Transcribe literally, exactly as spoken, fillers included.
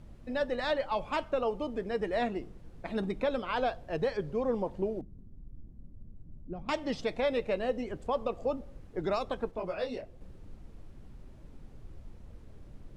النادي الاهلي او حتى لو ضد النادي الاهلي، احنا بنتكلم على اداء الدور المطلوب. لو حد اشتكاني كنادي اتفضل خد اجراءاتك الطبيعيه.